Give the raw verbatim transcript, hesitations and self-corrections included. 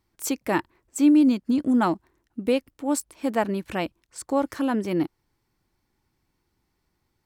शिखआ जि मिनिटनि उनाव बेक post हेडारनिफ्राय score खालामजेनो।